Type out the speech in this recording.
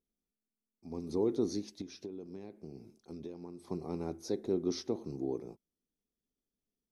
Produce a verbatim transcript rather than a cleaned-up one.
Man sollte sich die Stelle merken, an der man von einer Zecke gestochen wurde.